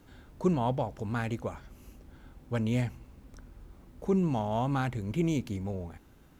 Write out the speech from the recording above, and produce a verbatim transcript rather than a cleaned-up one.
คุณหมอบอกผมมาดีกว่าวันนี้คุณหมอมาถึงที่นี่กี่โมง